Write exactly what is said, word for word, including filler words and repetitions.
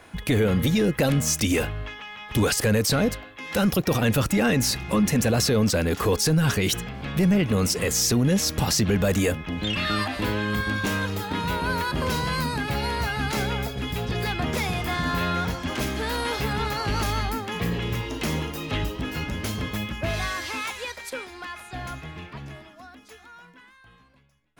gehören wir ganz dir. Du hast keine Zeit? Dann drück doch einfach die eins und hinterlasse uns eine kurze Nachricht. Wir melden uns as soon as possible bei dir.